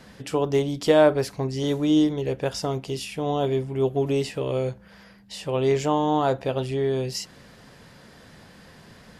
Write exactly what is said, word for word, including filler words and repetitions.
C'est toujours délicat parce qu'on dit oui, mais la personne en question avait voulu rouler sur, euh, sur les gens, a perdu... Euh,